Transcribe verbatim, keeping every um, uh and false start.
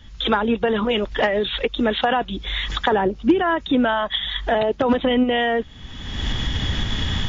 كما علي البلهوين كما الفارابي في قلعة الكبيرة كما تو مثلا